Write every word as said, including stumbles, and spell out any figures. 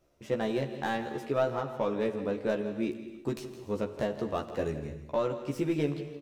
Mission आई है। And उसके बाद हाँ फॉल गाइज मोबाइल के बारे में भी कुछ हो सकता है तो बात करेंगे, और किसी भी गेम की